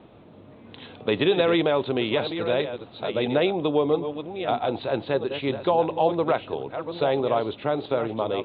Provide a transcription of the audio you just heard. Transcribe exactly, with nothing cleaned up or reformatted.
They did in their email to me yesterday. Uh, they named the woman uh, and, and said that she had gone on the record saying that I was transferring money